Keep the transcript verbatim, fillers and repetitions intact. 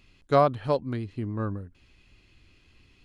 "God help me," he murmured.